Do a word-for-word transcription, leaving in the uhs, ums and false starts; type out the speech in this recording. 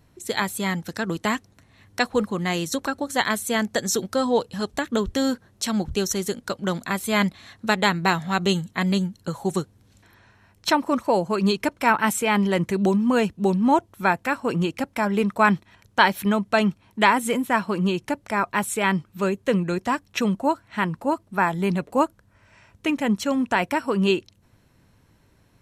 giữa a sê an và các đối tác. Các khuôn khổ này giúp các quốc gia a sê an tận dụng cơ hội hợp tác đầu tư trong mục tiêu xây dựng cộng đồng a sê an và đảm bảo hòa bình, an ninh ở khu vực. Trong khuôn khổ hội nghị cấp cao a sê an lần thứ bốn mươi, bốn mươi mốt và các hội nghị cấp cao liên quan, tại Phnom Penh đã diễn ra hội nghị cấp cao a sê an với từng đối tác Trung Quốc, Hàn Quốc và Liên Hợp Quốc. Tinh thần chung tại các hội nghị